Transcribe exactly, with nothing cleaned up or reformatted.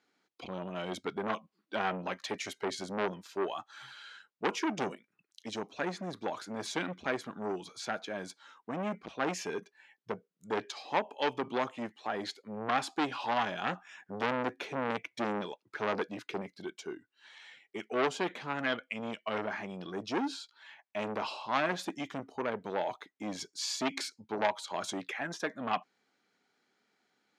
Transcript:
polyominoes, but they're not um, like Tetris pieces, more than four. What you're doing is you're placing these blocks, and there's certain placement rules, such as when you place it, the, the top of the block you've placed must be higher than the connecting pillar that you've connected it to. It also can't have any overhanging ledges, and the highest that you can put a block is six blocks high, so you can stack them up.